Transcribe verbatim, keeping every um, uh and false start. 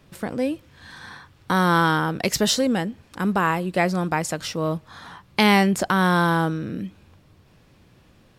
differently, um, especially men. I'm bi. You guys know I'm bisexual. And um,